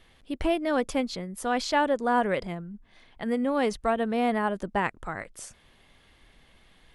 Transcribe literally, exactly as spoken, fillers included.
He paid no attention, so I shouted louder at him, and the noise brought a man out of the back parts.